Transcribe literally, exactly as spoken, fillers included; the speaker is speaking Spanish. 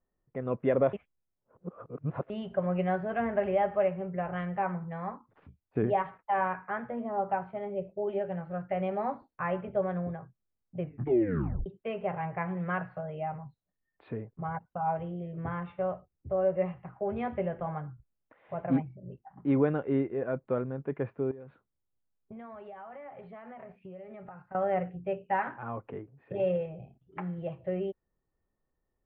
que no pierdas. Sí, como que nosotros en realidad, por ejemplo, arrancamos, ¿no? Y Sí. hasta antes de las vacaciones de julio que nosotros tenemos, ahí te toman uno. De, viste que arrancás en marzo, digamos. Sí. Marzo, abril, mayo, todo lo que es hasta junio te lo toman. Cuatro Y, meses, digamos. y bueno, ¿y eh, actualmente qué estudias? No, y ahora ya me recibí el año pasado de arquitecta, Ah, ok, sí. eh, y estoy